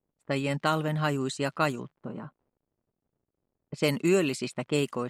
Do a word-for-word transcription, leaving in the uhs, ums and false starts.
talven hajuisia kajuttoja. Sen yöllisistä keikoista